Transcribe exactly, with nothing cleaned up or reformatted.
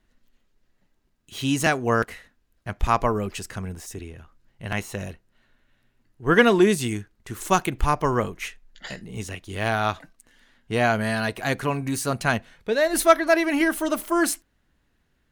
he's at work and Papa Roach is coming to the studio. And I said, we're going to lose you to fucking Papa Roach. And he's like, yeah, yeah, man, I, I could only do some time. But then this fucker's not even here for the first